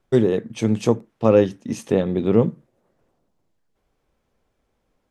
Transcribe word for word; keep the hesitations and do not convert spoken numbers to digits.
Öyle çünkü çok para isteyen bir durum.